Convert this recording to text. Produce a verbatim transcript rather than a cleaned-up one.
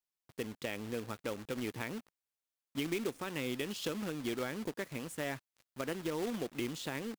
tình trạng ngừng hoạt động trong nhiều tháng. Diễn biến đột phá này đến sớm hơn dự đoán của các hãng xe và đánh dấu một điểm sáng